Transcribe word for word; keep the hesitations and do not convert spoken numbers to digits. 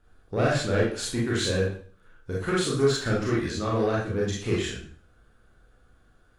Last night, the speaker said, "The curse of this country is not a lack of education."